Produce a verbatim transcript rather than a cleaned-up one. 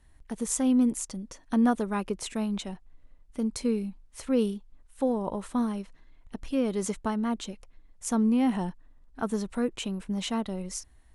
At the same instant another ragged stranger, then two, three, four or five, appeared as if by magic, some near her, others approaching from the shadows.